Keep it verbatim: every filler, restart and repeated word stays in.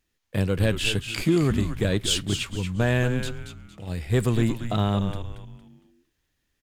and it had security gates which were manned by heavily armed